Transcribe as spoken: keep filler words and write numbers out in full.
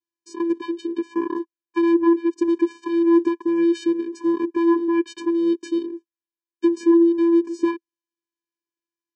So attention to further. I will have to make a final declaration until about March twenty eighteen. Until we know exactly